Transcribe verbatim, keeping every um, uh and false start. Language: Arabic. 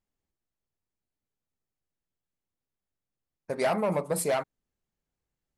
طب يا عم ما تبص يا عم.